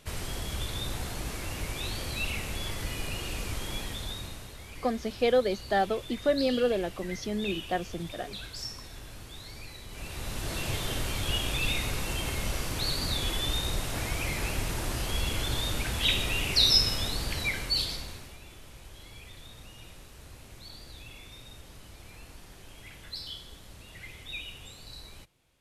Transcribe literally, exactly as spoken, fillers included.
Consejero de Estado y fue miembro de la Comisión Militar Central.